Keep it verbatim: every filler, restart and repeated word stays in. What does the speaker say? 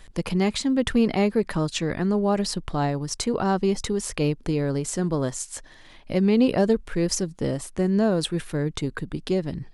The connection between agriculture and the water supply was too obvious to escape the early symbolists, and many other proofs of this than those referred to could be given.